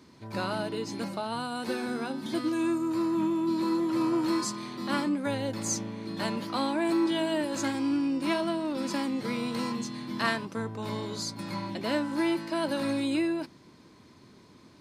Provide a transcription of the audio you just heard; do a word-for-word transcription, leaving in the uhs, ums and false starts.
God is the father of the blues and reds and oranges and yellows and greens and purples and every color you